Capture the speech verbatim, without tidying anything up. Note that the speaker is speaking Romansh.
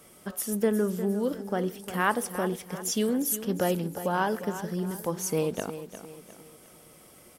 Forzas da lavur, qualificadas qualificaziuns ch'ei bein in qual casarina posseda.